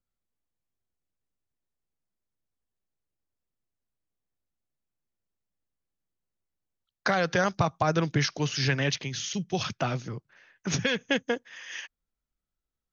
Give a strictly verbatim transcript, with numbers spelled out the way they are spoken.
Cara, eu tenho uma papada no pescoço genética insuportável.